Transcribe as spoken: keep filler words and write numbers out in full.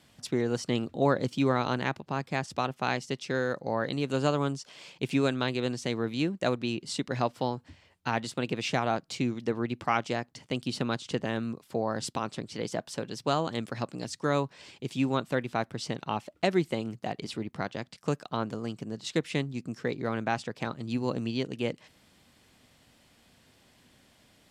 where you're listening, or if you are on Apple Podcasts, Spotify, Stitcher, or any of those other ones, if you wouldn't mind giving us a review, that would be super helpful. I uh, just want to give a shout out to the Rudy Project. Thank you so much to them for sponsoring today's episode as well and for helping us grow. If you want thirty-five percent off everything that is Rudy Project, click on the link in the description. You can create your own ambassador account and you will immediately get